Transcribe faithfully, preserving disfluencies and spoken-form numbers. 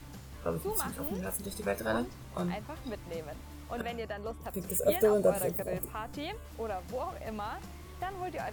glaube ich, ziemlich offen lassen durch die Welt renne. Und einfach mitnehmen. Und wenn ihr dann Lust habt zu spielen auf eurer Grillparty oder wo auch immer, dann holt ihr euch